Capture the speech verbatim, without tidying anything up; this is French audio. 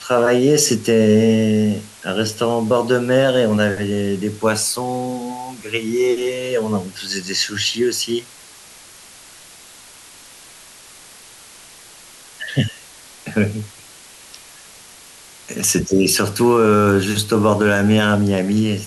travaillais, c'était un restaurant au bord de mer et on avait des, des poissons grillés, on, on faisait des sushis aussi. Et c'était surtout euh, juste au bord de la mer à Miami.